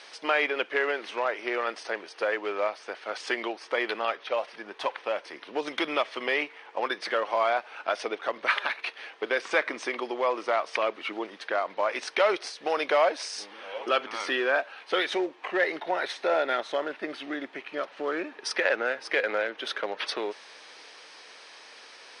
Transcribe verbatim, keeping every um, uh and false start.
made an appearance right here on Entertainment Today with us. Their first single, Stay the Night, charted in the top thirty. It wasn't good enough for me. I wanted it to go higher, uh, so they've come back with their second single, The World Is Outside, which we want you to go out and buy. It's Ghosts. Morning, guys. Mm-hmm. Lovely to see you there. So it's all creating quite a stir now, Simon. Things are really picking up for you? It's getting there. It's getting there. We've just come off tour.